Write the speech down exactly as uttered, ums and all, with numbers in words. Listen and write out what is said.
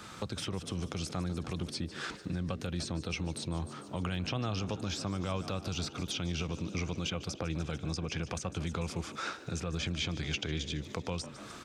Tych surowców wykorzystanych do produkcji baterii są też mocno ograniczone, a żywotność samego auta też jest krótsza niż żywotność auta spalinowego. No zobacz, ile Passatów i Golfów z lat osiemdziesiątych jeszcze jeździ po Polsce.